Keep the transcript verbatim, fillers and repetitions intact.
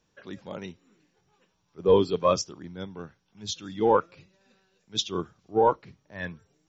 funny for those of us that remember Mister York, Mister Rourke, and